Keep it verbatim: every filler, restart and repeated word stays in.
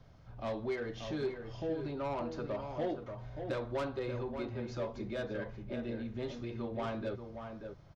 Uh, where it should, uh, where it holding should, on to the hope, to the hope that one day he'll get himself together, together, and then eventually he'll wind up, he'll wind up